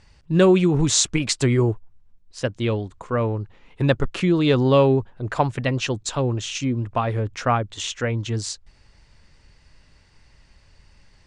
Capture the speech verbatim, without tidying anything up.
"Know you who speaks to you?" said the old crone, in the peculiar low and confidential tone assumed by her tribe to strangers.